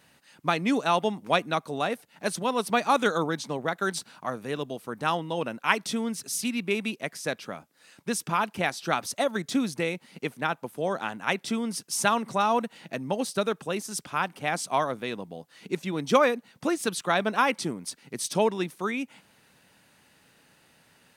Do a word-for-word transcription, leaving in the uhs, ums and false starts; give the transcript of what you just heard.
My new album, White Knuckle Life, as well as my other original records, are available for download on iTunes, C D Baby, et cetera. This podcast drops every Tuesday, if not before, on iTunes, SoundCloud, and most other places podcasts are available. If you enjoy it, please subscribe on iTunes. It's totally free.